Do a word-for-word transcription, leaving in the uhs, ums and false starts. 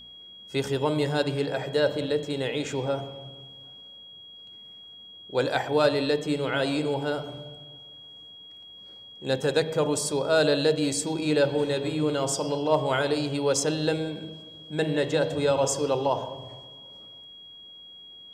في خضم هذه الأحداث التي نعيشها والأحوال التي نعاينها نتذكر السؤال الذي سئله نبينا صلى الله عليه وسلم: ما النجاة يا رسول الله؟